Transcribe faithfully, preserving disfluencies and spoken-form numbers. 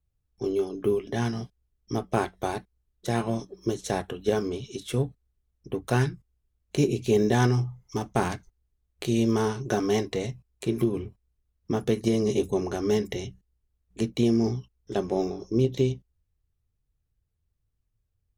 onyo dul dano mapatpat cako me cato jami icuk, dukan ki i kin dano mapat ki ma gamente ki dul ma pe jami i kom gamente gitimo labongo miti.